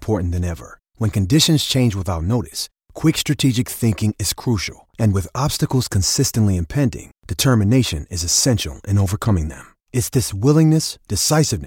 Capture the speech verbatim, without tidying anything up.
important than ever. When conditions change without notice, quick strategic thinking is crucial. And with obstacles consistently impending, determination is essential in overcoming them. It's this willingness, decisiveness,